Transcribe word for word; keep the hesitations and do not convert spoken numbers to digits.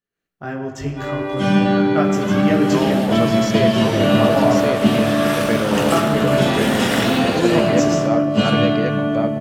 I will take compliment. No, sí, sí, ya lo chequeé. No, o sea, sí sé, no, no, sí sé, pero, pero, pero, no sé qué es esa área que ella contaba.